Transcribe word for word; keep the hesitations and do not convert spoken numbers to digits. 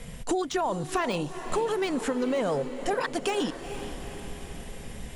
Call John, Fanny. Call them in from the mill. They're at the gate.